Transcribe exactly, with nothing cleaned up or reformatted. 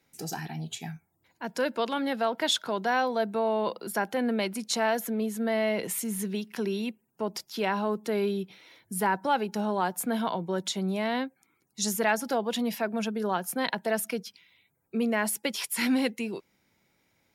do zahraničia. A to je podľa mňa veľká škoda, lebo za ten medzičas my sme si zvykli pod ťahou tej záplavy toho lacného oblečenia, že zrazu to oblečenie fakt môže byť lacné a teraz keď my naspäť chceme tých